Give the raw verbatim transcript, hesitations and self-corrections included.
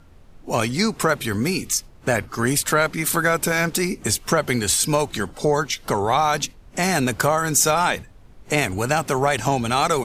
While you prep your meats, that grease trap you forgot to empty is prepping to smoke your porch, garage, and the car inside. And without the right home and auto